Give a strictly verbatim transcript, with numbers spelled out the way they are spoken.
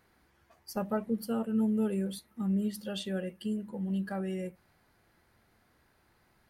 Zapalkuntza horren ondorioz, administrazioarekin, komunikabideekin eta erakundeekin ere arazoak izan dituzte.